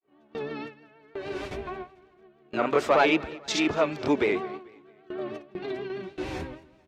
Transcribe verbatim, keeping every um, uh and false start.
Number five, Shibham Dubey.